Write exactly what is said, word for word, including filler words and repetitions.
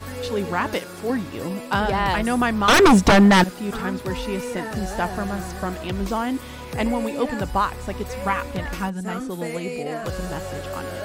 actually wrap it for you. Um, yes. I know my mom has done that a few times where she has sent some stuff from us from Amazon, and when we open the box, like, it's wrapped and it has a nice little label with a message on it.